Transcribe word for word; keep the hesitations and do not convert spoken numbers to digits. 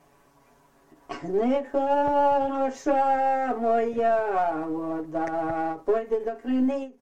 Нехороша моя вода, пойди до криниці.